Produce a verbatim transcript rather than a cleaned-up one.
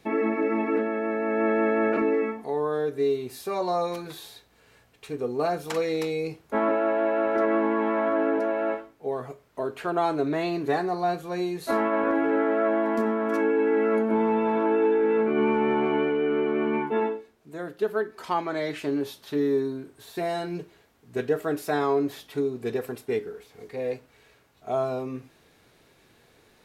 or the solos to the Leslie, or, or turn on the mains and the Leslies. There's different combinations to send the different sounds to the different speakers, okay? Um,